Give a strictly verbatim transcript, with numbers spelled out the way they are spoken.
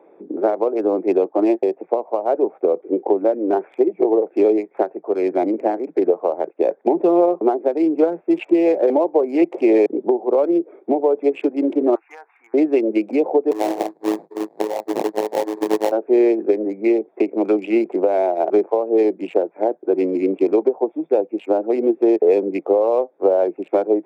زوال ادامه پیدا کنه اتفاق خواهد افتاد. این کلا نقشه جغرافیایی سطح کره زمین تغییر پیدا خواهد کرد. منتها مسئله اینجا هستش که ما با یک بحرانی مواجه شدیم که ناشی از شیوه زندگی خود طرف زندگی تکنولوژیک و رفاه بیش از حد داریم میریم جلو، به خصوص در کشورهای مثل امریکا و کشورهای